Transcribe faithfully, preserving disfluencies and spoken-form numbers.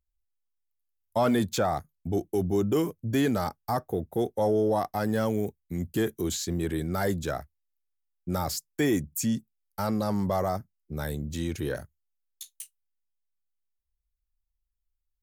Ọnịcha bụ obodo dị n'akụkụ ọwụwa anyanwụ nke osimiri Niger, na steeti Anambra, Nigeria.